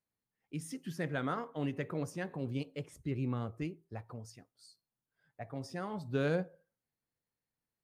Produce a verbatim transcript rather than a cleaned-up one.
Et si tout simplement, on était conscient qu'on vient expérimenter la conscience. La conscience de